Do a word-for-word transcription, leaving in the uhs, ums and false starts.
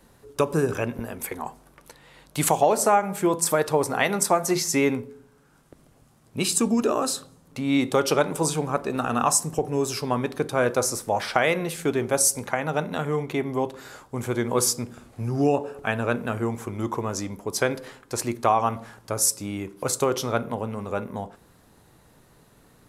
Doppelrentenempfänger. Die Voraussagen für zweitausendeinundzwanzig sehen nicht so gut aus. Die Deutsche Rentenversicherung hat in einer ersten Prognose schon mal mitgeteilt, dass es wahrscheinlich für den Westen keine Rentenerhöhung geben wird und für den Osten nur eine Rentenerhöhung von null Komma sieben Prozent. Das liegt daran, dass die ostdeutschen Rentnerinnen und Rentner